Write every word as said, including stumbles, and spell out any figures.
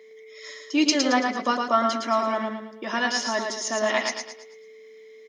Due to the lack of a bug bounty program, Johanna decided to sell her ex-